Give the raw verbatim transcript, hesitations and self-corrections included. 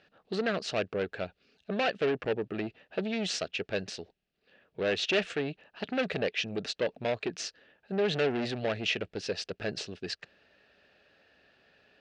was an outside broker, and might very probably have used such a pencil, whereas Geoffrey had no connection with the stock markets, and there is no reason why he should have possessed a pencil of this kind.